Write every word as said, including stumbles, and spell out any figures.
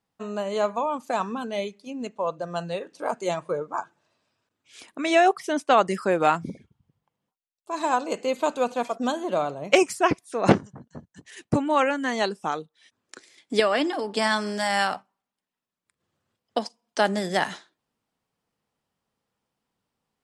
Jag var en femma när jag gick in i podden, men nu tror jag att det är en sjua. Ja, men jag är också en stadig sjua. Vad härligt. Det är för att du har träffat mig idag, eller? Exakt så. På morgonen i alla fall. Jag är nog en eh, åtta, nio.